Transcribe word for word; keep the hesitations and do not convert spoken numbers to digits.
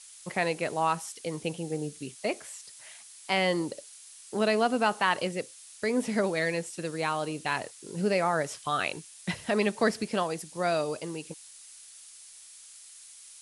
kind of get lost in thinking they need to be fixed. And what I love about that is it brings their awareness to the reality that who they are is fine. I mean, of course, we can always grow and we can